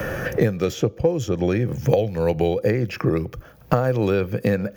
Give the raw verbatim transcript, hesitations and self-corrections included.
In the supposedly vulnerable age group, I live in